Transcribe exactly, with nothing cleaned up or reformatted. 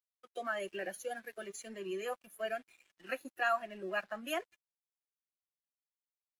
toma de declaraciones, recolección de videos que fueron registrados en el lugar también.